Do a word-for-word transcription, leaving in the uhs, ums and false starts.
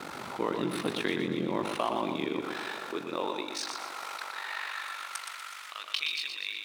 who are infiltrating you or following you would know these.